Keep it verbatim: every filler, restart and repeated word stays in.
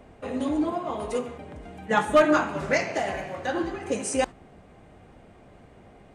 uno uno ocho, la forma correcta de reportar una emergencia